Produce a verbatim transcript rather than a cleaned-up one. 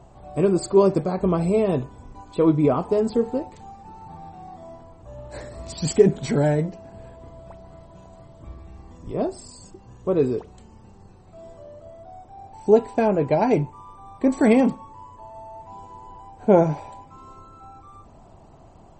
I know the school like the back of my hand. Shall we be off then, Sir Flick? He's just getting dragged. Yes? What is it? Flick found a guide. Good for him.